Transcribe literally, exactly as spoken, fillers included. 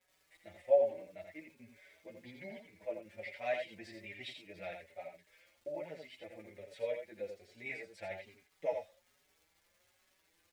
nach vorne und nach hinten und Minuten konnten verstreichen, bis er die richtige Seite fand, oder sich davon überzeugte, dass das Lesezeichen doch